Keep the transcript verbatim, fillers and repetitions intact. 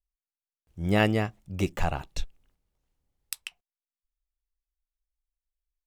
nyanya gi karat.